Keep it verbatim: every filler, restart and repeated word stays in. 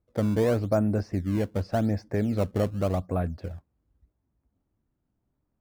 També es van decidir a passar més temps a prop de la platja.